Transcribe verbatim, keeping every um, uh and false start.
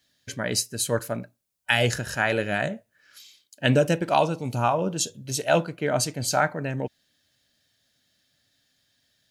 maar is het een soort van eigen geilerij. En dat heb ik altijd onthouden. Dus, dus elke keer als ik een zaakwaarnemer